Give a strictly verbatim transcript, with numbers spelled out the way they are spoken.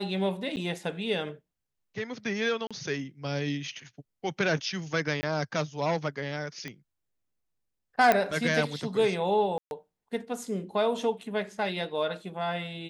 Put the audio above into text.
Game of the Year, sabia? Game of the Year eu não sei, mas tipo, cooperativo vai ganhar, casual vai ganhar, sim. Cara, vai se Take-Two ganhou... Porque, tipo assim, qual é o jogo que vai sair agora que vai